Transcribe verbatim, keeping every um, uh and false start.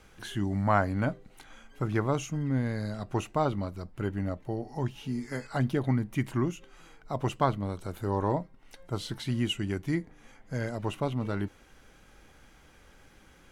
Αξιουμάινα. Θα διαβάσουμε αποσπάσματα, πρέπει να πω, όχι, ε, αν και έχουν τίτλους, αποσπάσματα τα θεωρώ. Θα σας εξηγήσω γιατί. Ε, αποσπάσματα λοιπόν.